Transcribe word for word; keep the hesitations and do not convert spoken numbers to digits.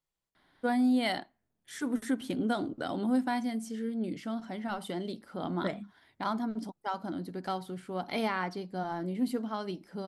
专业是不是平等的？我们会发现，其实女生很少选理科嘛，对，然后她们从小可能就被告诉说，哎呀，这个女生学不好理科，